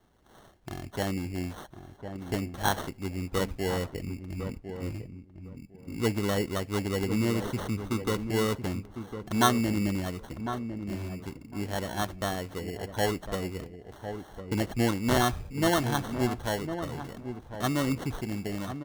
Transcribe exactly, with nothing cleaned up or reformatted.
Uh, Tony, who's fantastic living breath work and, and, and, and regulate, like regulated the nervous system through breath work and among many, many other things. Uh, you had an hashtag, a, a cold exposure the next morning. Now, no one has to do the cold exposure. I'm not interested in doing it.